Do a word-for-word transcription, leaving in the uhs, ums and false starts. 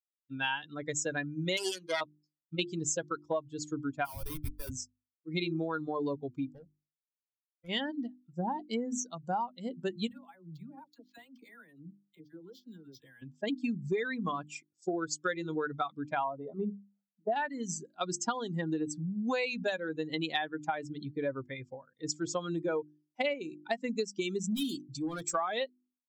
that. And like I said, I may end up making a separate club just for Brutality because we're getting more and more local people. And that is about it. But, you know, I do have to thank Aaron, if you're listening to this, Aaron. Thank you very much for spreading the word about Brutality. I mean, that is, I was telling him that it's way better than any advertisement you could ever pay for. It's for someone to go, hey, I think this game is neat. Do you want to try it?